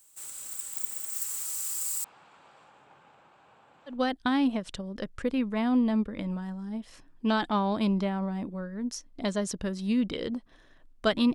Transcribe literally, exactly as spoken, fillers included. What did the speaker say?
But what I have told a pretty round number in my life, not all in downright words, as I suppose you did, but in